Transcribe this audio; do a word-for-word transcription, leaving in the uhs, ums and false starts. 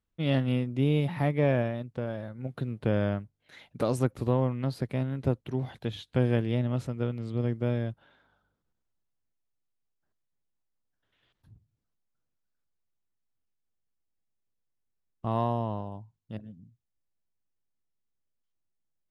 يعني دي حاجة انت ممكن ت... انت قصدك تطور من نفسك، يعني انت تروح تشتغل، يعني مثلا ده بالنسبة لك ده. اه يعني.